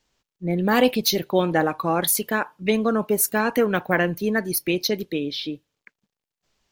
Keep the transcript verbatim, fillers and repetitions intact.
Nel mare che circonda la Corsica vengono pescate una quarantina di specie di pesci.